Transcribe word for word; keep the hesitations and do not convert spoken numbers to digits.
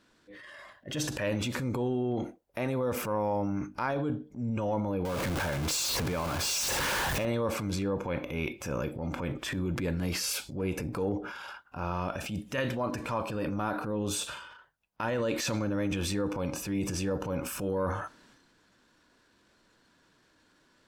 It just depends. You can go anywhere from, I would normally work in pounds, to be honest. Anywhere from zero point eight to like one point two would be a nice way to go. Uh, if you did want to calculate macros, I like somewhere in the range of zero point three to zero point four.